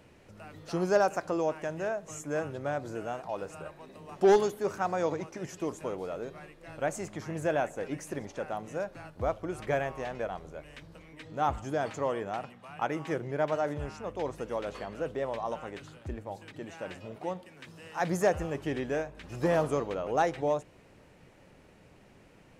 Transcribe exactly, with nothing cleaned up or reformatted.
Shumizatsiya qilayotganda sizlar nima bizdan olasizlar? Полностью hamma yog'i ikki uch to'rt sloy bo'ladi. Rossiyskiy shumizatsiya ekstrem ishlatamiz va plus garantiya ham beramiz. Narx juda ham chiroyli narx. Orientir Mirabad Avenue'ning to'g'risida joylashganmiz. Bemalol aloqaga chiqib telefon qilib kelishlaringiz mumkin. Обязательно kelinglar, juda ham zo'r bo'ladi. Like bos.